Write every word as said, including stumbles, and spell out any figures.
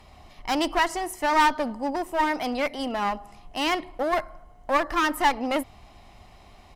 Any questions, fill out the Google form in your email and or, or contact Miz